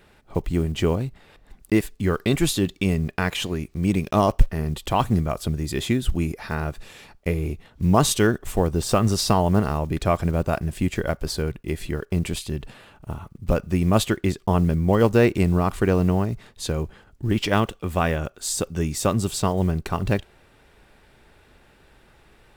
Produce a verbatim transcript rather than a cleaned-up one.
Hope you enjoy. If you're interested in actually meeting up and talking about some of these issues, we have a muster for the Sons of Solomon. I'll be talking about that in a future episode if you're interested. Uh, but the muster is on Memorial Day in Rockford, Illinois. So reach out via the Sons of Solomon contact.